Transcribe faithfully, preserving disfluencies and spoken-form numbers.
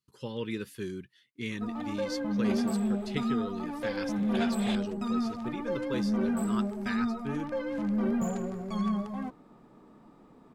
quality of the food in these places, particularly the fast and fast casual places, but even the places that are not fast food.